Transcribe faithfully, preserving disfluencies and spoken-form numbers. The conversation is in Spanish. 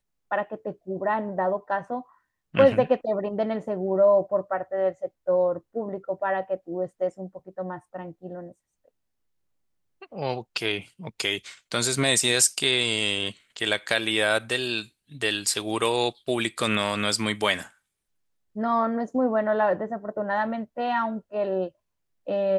para que te cubran, dado caso, pues, uh-huh. de que te brinden el seguro por parte del sector público para que tú estés un poquito más tranquilo en ese aspecto. Ok, ok. Entonces me decías que, que la calidad del, del seguro público no, no es muy buena. No, no es muy bueno. La, desafortunadamente, aunque el, eh,